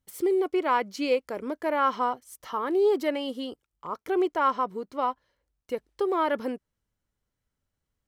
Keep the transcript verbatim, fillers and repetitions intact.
कस्मिन्नपि राज्ये कर्मकराः स्थानीयजनैः आक्रमिताः भूत्वा त्यक्तुम् आरभन्ते।